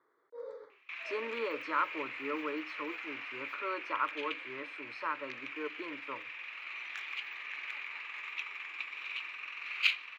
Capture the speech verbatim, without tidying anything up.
尖裂假果蕨为球子蕨科假果蕨属下的一个变种。